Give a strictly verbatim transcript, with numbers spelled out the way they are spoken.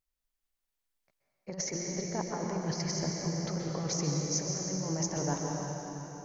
Era cilíndrica, alta i massissa, amb un torricó al cim, segurament molt més tardà.